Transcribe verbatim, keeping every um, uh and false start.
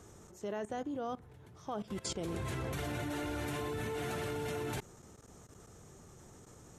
رضوی را خواهید شنید.